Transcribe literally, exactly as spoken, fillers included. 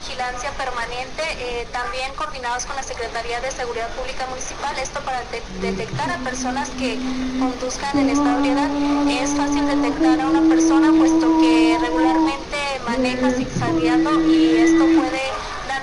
Vigilancia permanente, eh, también coordinados con la Secretaría de Seguridad Pública Municipal, esto para de detectar a personas que conduzcan en esta ebriedad. Es fácil detectar a una persona puesto que regularmente maneja zigzagueando y esto puede